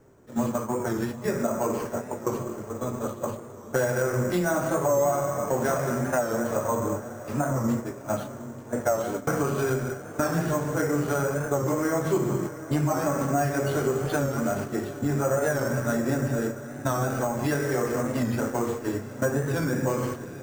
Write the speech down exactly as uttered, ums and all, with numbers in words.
można powiedzieć, jedna Polska po prostu wychodząca z czasów P R L finansowała bogatym krajom Zachodu znakomitych naszych lekarzy, którzy znani są z tego, że dokonują cudów. Nie mają najlepszego sprzętu na świecie, nie zarabiają najwięcej, no ale są wielkie osiągnięcia polskiej medycyny, polskiej